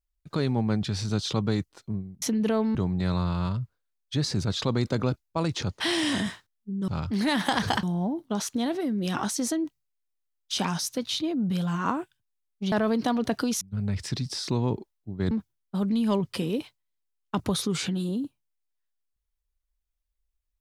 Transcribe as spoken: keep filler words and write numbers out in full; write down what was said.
takový moment, že jsi začala být syndrom domělá, že jsi začala být takhle paličat. No. no, vlastně nevím. Já asi jsem částečně byla, že zároveň tam byl takový no, nechci říct slovo uvěd. Hodný holky a poslušný.